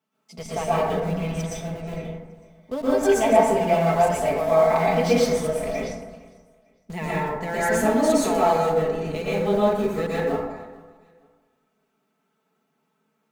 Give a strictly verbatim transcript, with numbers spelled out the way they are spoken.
to decide the ingredients. We'll post these recipes on our website for our ambitious listeners. Now, there are some rules to follow, but it will not be for good luck.